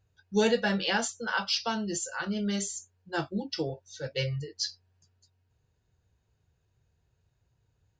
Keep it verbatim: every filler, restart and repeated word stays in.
wurde beim ersten Abspann des Animes Naruto verwendet.